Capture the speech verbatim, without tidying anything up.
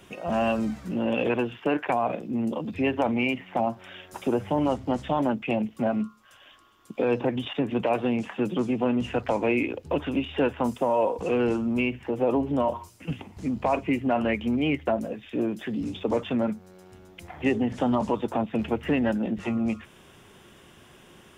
reżyserka odwiedza miejsca, które są naznaczone piętnem tragicznych wydarzeń z drugiej wojny światowej. Oczywiście są to miejsca zarówno bardziej znane, jak i mniej znane, czyli zobaczymy z jednej strony obozy koncentracyjne, między innymi